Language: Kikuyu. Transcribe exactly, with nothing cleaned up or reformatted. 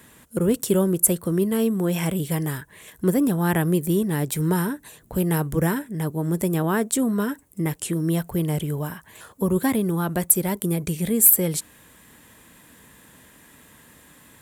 Rũĩ kilomita ikũmi na ĩmwe harĩ igana. Mũthenya wa Aramithi na Jumaa kwĩna mbura, naguo mũthenya wa Juma na Kiumia kwĩna riũa. Ũrugarĩ nĩ wambatĩra nginya degrees Celsius